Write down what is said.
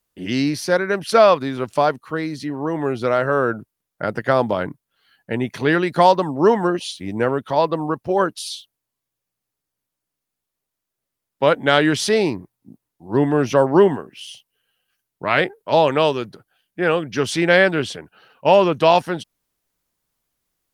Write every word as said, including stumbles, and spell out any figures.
He said it himself. These are five crazy rumors that I heard at the Combine. And he clearly called them rumors. He never called them reports. But now you're seeing rumors are rumors, right? Oh, no, the you know, Josina Anderson. Oh, the Dolphins